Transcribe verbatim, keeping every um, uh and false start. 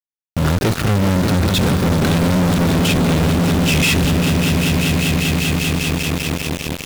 Na tych fragmentach chciałbym